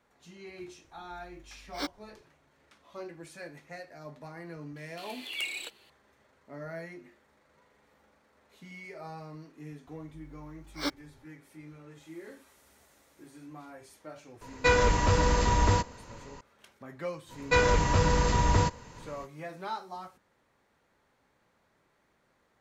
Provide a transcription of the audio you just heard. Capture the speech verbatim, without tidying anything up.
G H I chocolate, one hundred percent het albino male. Alright. He um, is going to be going to this big female this year. This is my special female. Special. My ghost female. So he has not locked